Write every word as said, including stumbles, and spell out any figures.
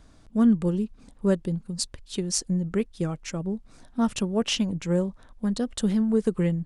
One bully, who had been conspicuous in the brickyard trouble, after watching a drill, went up to him with a grin.